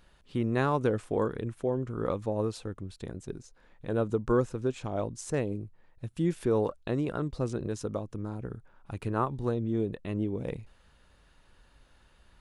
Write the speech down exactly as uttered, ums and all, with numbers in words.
He now therefore informed her of all the circumstances, and of the birth of the child, saying, "If you feel any unpleasantness about the matter, I cannot blame you in any way."